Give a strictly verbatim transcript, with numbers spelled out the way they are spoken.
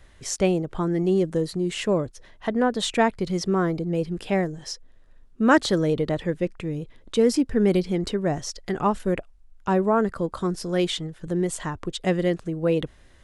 The stain upon the knee of those new shorts had not distracted his mind and made him careless. Much elated at her victory, Josie permitted him to rest and offered ironical consolation for the mishap which evidently weighed